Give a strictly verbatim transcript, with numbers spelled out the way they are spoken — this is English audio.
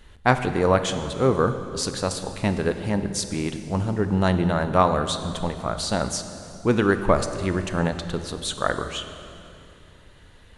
After the election was over, the successful candidate handed Speed one hundred ninety-nine dollars and twenty-five cents with the request that he return it to the subscribers.